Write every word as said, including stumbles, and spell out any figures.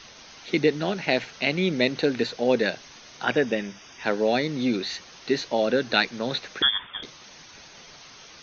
He did not have any mental disorder other than heroin use disorder diagnosed previously.